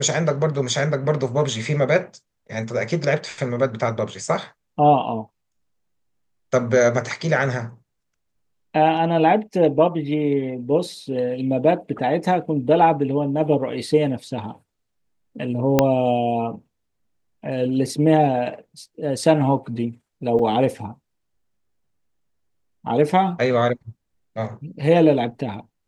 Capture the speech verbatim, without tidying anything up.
مش عندك برضو مش عندك برضو في بابجي في مابات؟ يعني انت اكيد لعبت في المابات بتاعت بابجي، صح؟ اه اه. طب ما تحكي لي عنها. آه، انا لعبت بابجي. بص، آه، المابات بتاعتها كنت بلعب اللي هو المابا الرئيسية نفسها، اللي هو آه، اللي اسمها سان هوك دي، لو عارفها. عارفها. ايوه عارف. اه. هي اللي لعبتها.